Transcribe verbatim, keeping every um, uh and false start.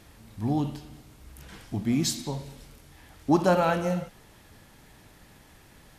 blud, ubijstvo, udaranje,